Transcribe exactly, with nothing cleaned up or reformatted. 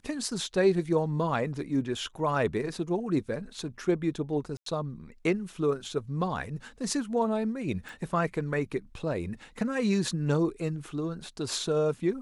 Is the state of your mind that you describe is, at all events, attributable to some influence of mine? This is what I mean. If I can make it plain, can I use no influence to serve you?